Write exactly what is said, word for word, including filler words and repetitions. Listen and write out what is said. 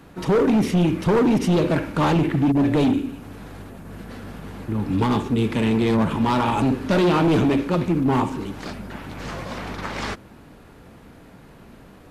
थोड़ी सी थोड़ी सी अगर कालिक भी लग गई, लोग माफ नहीं करेंगे और हमारा अंतर्यामी हमें कभी माफ नहीं करेगा।